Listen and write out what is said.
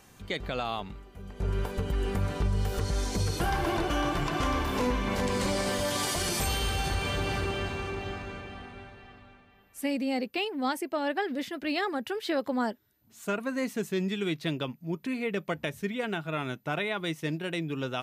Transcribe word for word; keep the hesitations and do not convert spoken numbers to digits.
கேட்கலாம். செய்தி அறிக்கை வாசிப்பவர்கள் விஷ்ணுபிரியா மற்றும் சிவகுமார். சர்வதேச செஞ்சிலுவை சங்கம் முற்றுகையிடப்பட்ட சிரியா நகரான தரையாவை சென்றடைந்துள்ளதாக